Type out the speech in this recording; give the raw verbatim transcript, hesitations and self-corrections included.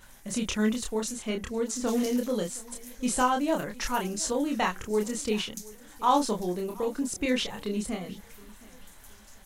As he turned his horse's head towards his own end of the lists, he saw the other trotting slowly back towards his station, also holding a broken spear shaft in his hand.